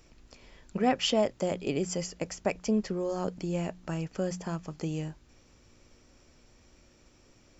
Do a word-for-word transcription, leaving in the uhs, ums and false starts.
grab shared that IT is expecting to roll out the app by first half of the year